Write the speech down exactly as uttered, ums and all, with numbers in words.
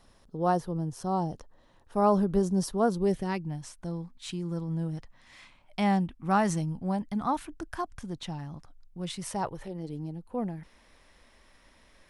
The wise woman saw it, for all her business was with Agnes, though she little knew it, and, rising, went and offered the cup to the child, where she sat with her knitting in a corner.